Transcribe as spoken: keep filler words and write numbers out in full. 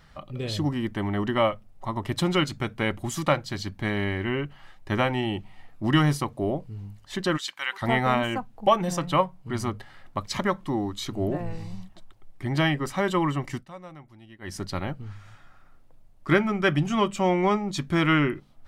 네. 시국이기 때문에 우리가 과거 개천절 집회 때 보수단체 집회를 대단히 우려했었고 음. 실제로 집회를 강행할 했었고, 뻔했었죠. 네. 그래서 막 차벽도 치고 네. 굉장히 그 사회적으로 좀 규탄하는 분위기가 있었잖아요. 음. 그랬는데 민주노총은 집회를